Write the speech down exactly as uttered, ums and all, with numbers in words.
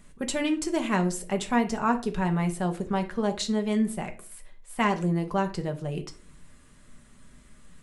Returning to the house, I tried to occupy myself with my collection of insects, sadly neglected of late.